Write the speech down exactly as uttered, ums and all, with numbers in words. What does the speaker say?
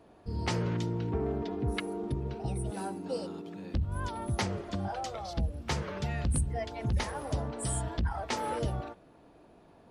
Banyak si Morbid. Oh, Golden Browns outfit.